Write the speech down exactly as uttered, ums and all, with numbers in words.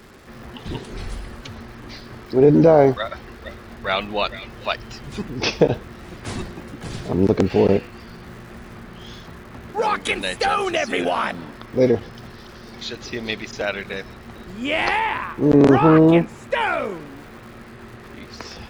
We didn't die. Ra ra round one, fight. I'm looking for it. Rock and stone, everyone! Later. Should see you maybe Saturday. Yeah! Mm-hmm. Rock and stone! Peace.